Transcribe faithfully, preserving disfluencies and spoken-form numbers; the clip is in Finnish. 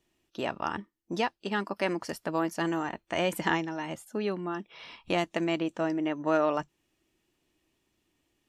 vaan. Ja ihan kokemuksesta voin sanoa, että ei se aina lähde sujumaan ja että meditoiminen voi olla